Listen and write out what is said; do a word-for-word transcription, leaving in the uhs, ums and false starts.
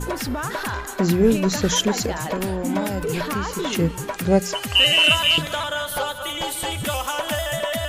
Звезды сошлись второго мая две тысячи двадцать.